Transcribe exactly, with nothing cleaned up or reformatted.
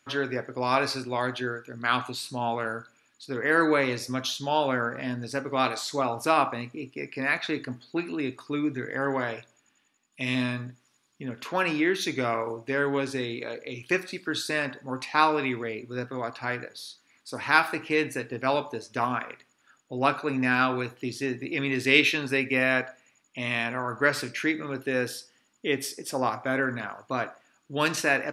the epiglottis is larger, their mouth is smaller, so their airway is much smaller, and this epiglottis swells up, and it, it can actually completely occlude their airway. And you know, twenty years ago, there was a, a fifty percent mortality rate with epiglottitis. So half the kids that developed this died. Well, luckily now with these the immunizations they get and our aggressive treatment with this, it's it's a lot better now. But once that